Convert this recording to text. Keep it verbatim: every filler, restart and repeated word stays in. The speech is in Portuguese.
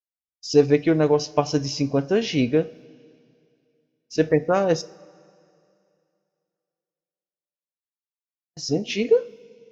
Você vê que o negócio passa de cinquenta gigas. Você pensa, ah, é trezentos gigas?